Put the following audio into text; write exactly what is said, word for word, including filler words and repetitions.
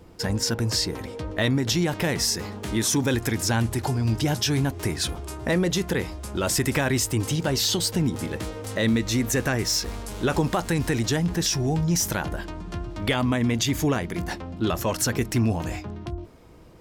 senza pensieri. M G H S, il S U V elettrizzante come un viaggio inatteso. M G tre, la city car istintiva e sostenibile. M G Z S, la compatta intelligente su ogni strada. Gamma M G Full Hybrid, la forza che ti muove.